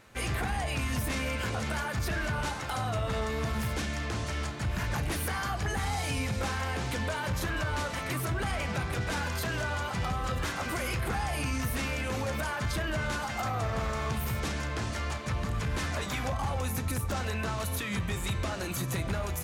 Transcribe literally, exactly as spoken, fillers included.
To take notes.